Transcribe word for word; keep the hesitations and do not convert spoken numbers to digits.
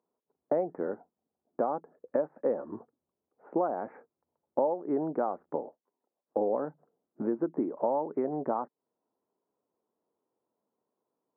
anchor dot f m slash all in gospel, or visit the All In Gospel